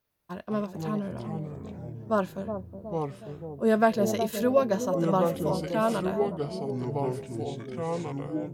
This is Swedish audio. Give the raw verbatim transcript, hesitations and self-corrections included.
Men varför tränar du då? Varför? Varför? Och jag verkligen så ifrågasatte varför folk tränade.